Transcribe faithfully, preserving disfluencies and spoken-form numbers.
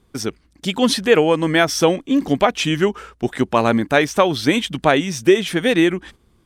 que considerou a nomeação incompatível porque o parlamentar está ausente do país desde fevereiro